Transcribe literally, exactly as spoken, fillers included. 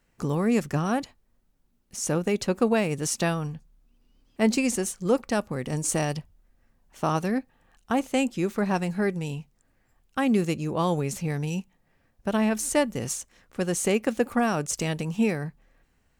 Glory of God? So they took away the stone. And Jesus looked upward and said, Father, I thank you for having heard me. I knew that you always hear me, but I have said this for the sake of the crowd standing here,